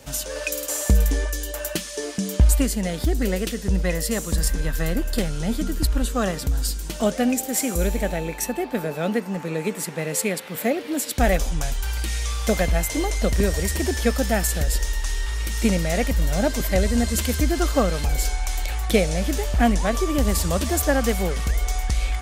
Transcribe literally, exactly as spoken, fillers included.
Στη συνέχεια επιλέγετε την υπηρεσία που σας ενδιαφέρει και ελέγχετε τις προσφορές μας. Όταν είστε σίγουροι ότι καταλήξατε, επιβεβαιώνετε την επιλογή της υπηρεσίας που θέλετε να σας παρέχουμε. Το κατάστημα το οποίο βρίσκεται πιο κοντά σας. Την ημέρα και την ώρα που θέλετε να επισκεφτείτε το χώρο μας. Και ελέγχετε αν υπάρχει διαθεσιμότητα στα ραντεβού.